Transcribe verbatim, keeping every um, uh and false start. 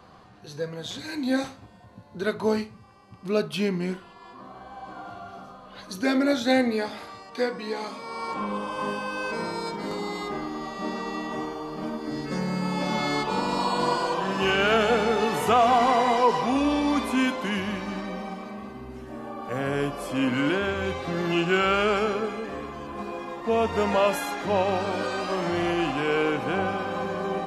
Zdaj mrażenia, dragoj Wladimir. Zdaj mrażenia, tebie. Nie забудь и ты эти летние подмосковные вечера.